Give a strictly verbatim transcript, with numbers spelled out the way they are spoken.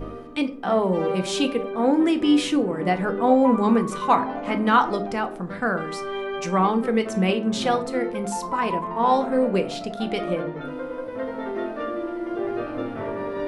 And oh, if she could only be sure that her own woman's heart had not looked out from hers, drawn from its maiden shelter in spite of all her wish to keep it hidden.